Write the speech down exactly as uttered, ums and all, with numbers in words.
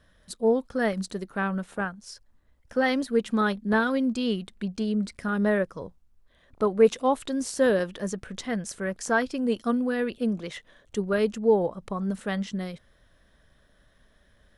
all claims to the crown of France, claims which might now indeed be deemed chimerical, but which often served as a pretence for exciting the unwary English to wage war upon the French nation.